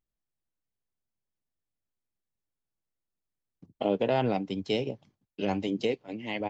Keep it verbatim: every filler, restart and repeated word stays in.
Ờ cái đó anh làm tiền chế kìa. Làm tiền chế khoảng hai ba